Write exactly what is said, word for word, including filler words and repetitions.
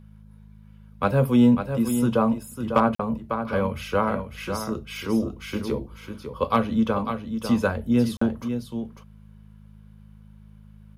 马太福音第四章、第八章，还有十二、十四、十五、十九和二十一章，记载耶稣耶稣